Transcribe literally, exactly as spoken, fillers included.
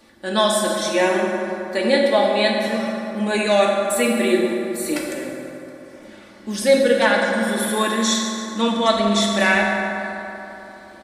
A nossa região tem atualmente o maior desemprego de sempre. Os desempregados dos Açores não podem esperar